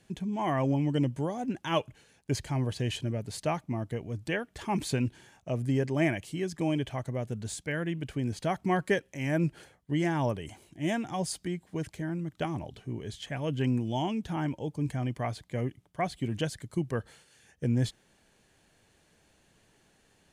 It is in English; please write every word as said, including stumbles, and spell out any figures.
tomorrow when we're going to broaden out this conversation about the stock market with Derek Thompson of The Atlantic. He is going to talk about the disparity between the stock market and reality. And I'll speak with Karen McDonald, who is challenging longtime Oakland County prosecu- prosecutor Jessica Cooper in this